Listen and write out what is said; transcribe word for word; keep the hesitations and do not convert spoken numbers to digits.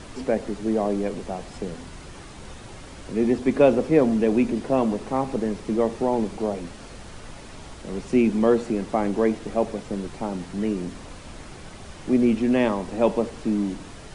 As we are yet without sin. And it is because of him that we can come with confidence to your throne of grace and receive mercy and find grace to help us in the time of need. We need you now to help us to